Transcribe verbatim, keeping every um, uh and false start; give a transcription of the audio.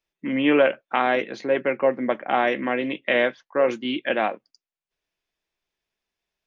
Mueller I, Slaper-Kortenbach I, Marini F, Cross D et al.